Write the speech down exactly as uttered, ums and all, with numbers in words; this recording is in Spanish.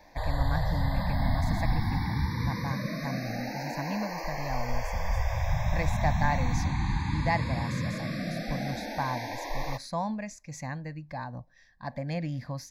que mamá gime, que mamá se sacrifica, papá también. Entonces a mí me gustaría hoy hacer rescatar eso y dar gracias a Dios por los padres, por los hombres que se han dedicado a tener hijos